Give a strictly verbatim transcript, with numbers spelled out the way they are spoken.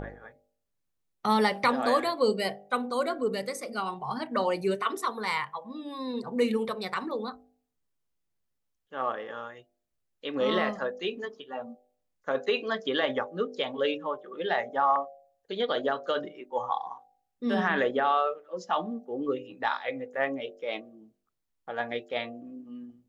Ờ, là trong Trời tối ơi. đó vừa về trong tối đó vừa về tới Sài Gòn, bỏ hết đồ là vừa tắm xong là ổng ổng đi luôn trong nhà tắm luôn á. Trời ơi, em nghĩ là Ờ. thời tiết nó chỉ là thời tiết nó chỉ là giọt nước tràn ly thôi, chủ yếu là do, thứ nhất là do cơ địa của họ, thứ hai là Ừ. do lối sống của người hiện đại, người ta ngày càng, hoặc là ngày càng